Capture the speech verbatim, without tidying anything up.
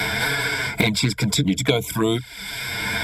And she's continued to go through